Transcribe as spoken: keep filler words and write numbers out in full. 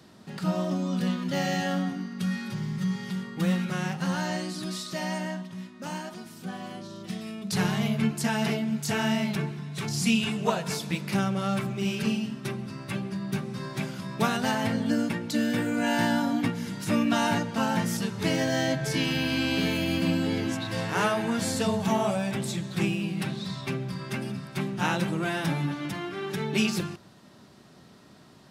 cold and damp, when my eyes were stabbed by the flash. Time, time, time, see what's become of me. While I looked around for my possibilities, I was so hard to please. I look around, leaves a